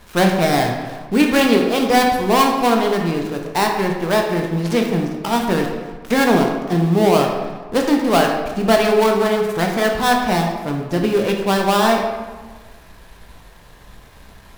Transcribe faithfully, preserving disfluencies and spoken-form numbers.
Fresh Air. We bring you in-depth, long-form interviews with actors, directors, musicians, authors, journalists, and more. Listen to our Peabody Award-winning Fresh Air podcast from W H Y Y